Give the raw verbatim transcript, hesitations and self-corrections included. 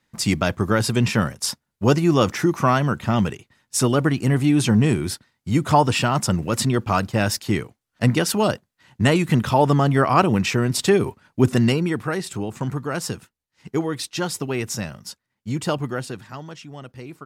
To you by Progressive Insurance. Whether you love true crime or comedy, celebrity interviews or news, you call the shots on what's in your podcast queue. And guess what? Now you can call them on your auto insurance too with the Name Your Price tool from Progressive. It works just the way it sounds. You tell Progressive how much you want to pay for